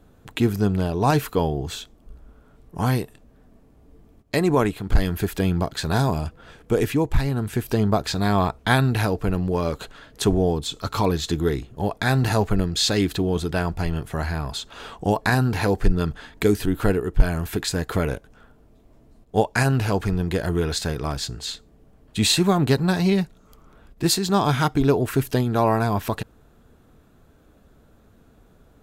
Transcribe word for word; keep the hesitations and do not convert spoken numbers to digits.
give them their life goals, right? Anybody can pay them fifteen bucks an hour, but if you're paying them fifteen bucks an hour and helping them work towards a college degree, or and helping them save towards a down payment for a house, or and helping them go through credit repair and fix their credit, or and helping them get a real estate license. Do you see what I'm getting at here? This is not a happy little fifteen dollars an hour fucking